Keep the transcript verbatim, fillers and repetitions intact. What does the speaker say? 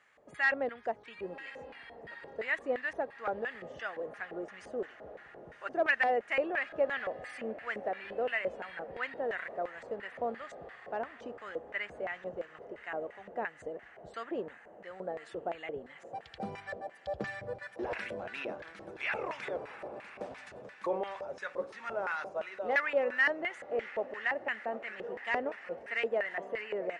Pensarme en un castillo inglés. Lo que estoy haciendo es actuando en un show en San Luis, Missouri. Otra verdad de Taylor es que donó cincuenta mil dólares a una cuenta de recaudación de fondos para un chico de trece años diagnosticado con cáncer, sobrino de una de sus bailarinas. La rivalía. ¿Cómo se aproxima la salida? Larry Hernández, el popular cantante mexicano, estrella de la serie de